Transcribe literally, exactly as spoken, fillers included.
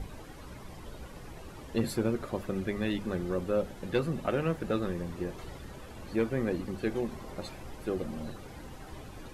Yeah, so that coffin thing there, you can like rub that. It doesn't, I don't know if it does anything yet. The other thing that you can tickle, I still don't know.